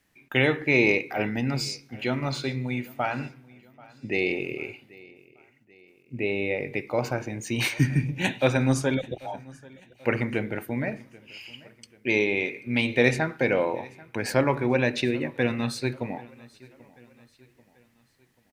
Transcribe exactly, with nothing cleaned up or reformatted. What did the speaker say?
Creo que al menos yo no soy muy fan de, de, de cosas en sí. O sea, no suelo como, por ejemplo, en perfumes, eh, me interesan, pero pues solo que huela chido ya, pero no soy como